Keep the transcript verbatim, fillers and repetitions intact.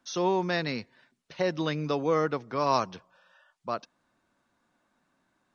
So many peddling the word of God, but